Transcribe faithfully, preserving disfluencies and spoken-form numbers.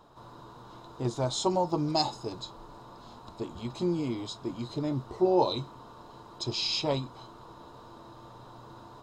Is there some other method that you can use, that you can employ to shape